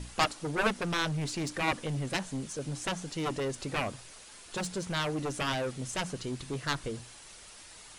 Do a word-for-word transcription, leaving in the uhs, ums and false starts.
But the will of the man who sees God in his essence of necessity adheres to God, just as now we desire of necessity to be happy.